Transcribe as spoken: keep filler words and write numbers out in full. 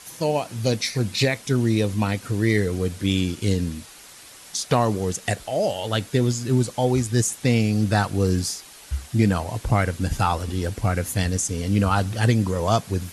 thought the trajectory of my career would be in Star Wars at all. Like there was, it was always this thing that was, you know, a part of mythology, a part of fantasy. And, you know, I, I didn't grow up with